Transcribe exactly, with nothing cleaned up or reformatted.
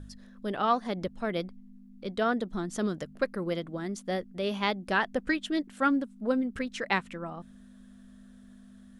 When all had departed, it dawned upon some of the quicker-witted ones that they had got the preachment from the woman preacher after all.